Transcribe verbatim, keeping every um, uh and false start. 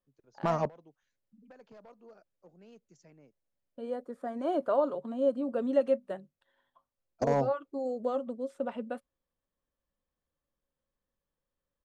كنت بسمعها برضو. خدي بالك هي برضو اغنيه تسعينات. هي تسعينات، اه الاغنيه دي وجميله جدا. اه وبرضو برضو بص بحب